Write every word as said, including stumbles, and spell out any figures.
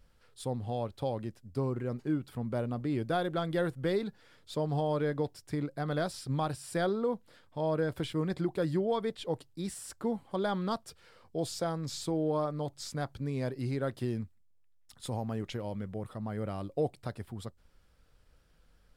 som har tagit dörren ut från Bernabéu. Däribland Gareth Bale som har gått till M L S. Marcelo har försvunnit. Luka Jovic och Isco har lämnat. Och sen så något snäpp ner i hierarkin så har man gjort sig av med Borja Mayoral och Takefusa